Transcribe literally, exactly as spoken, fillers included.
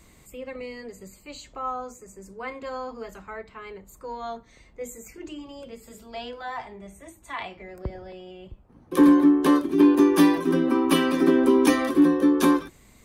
Sailor Moon, this is Fishballs, this is Wendell, who has a hard time at school. This is Houdini, this is Layla, and this is Tiger Lily.